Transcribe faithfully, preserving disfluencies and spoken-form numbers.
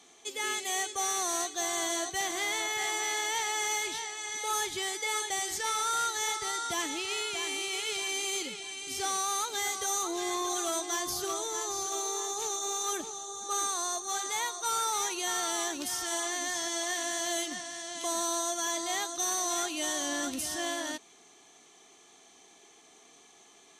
دیدن باغ بهش مجد به زاهد دهیر زاهد و حور و قصور ما و لقای حسین ما و لقای حسین